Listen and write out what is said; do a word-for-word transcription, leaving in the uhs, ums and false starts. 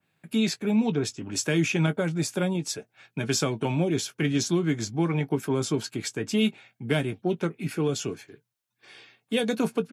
Какие искры мудрости, блистающие на каждой странице, написал Том Моррис в предисловии к сборнику философских статей «Гарри Поттер и философия». Я готов подписать